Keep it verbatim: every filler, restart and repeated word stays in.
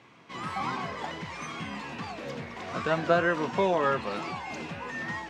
I've done better before, but